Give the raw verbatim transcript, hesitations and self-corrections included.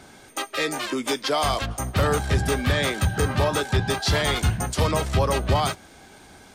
and do your job. Earth is the name. Ben Baller did the chain. Torn off for the watt.